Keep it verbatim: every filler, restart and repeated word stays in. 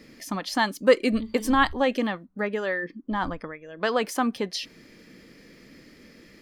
so much sense. But it, mm-hmm. it's not like in a regular, not like a regular, but like some kids. Sh-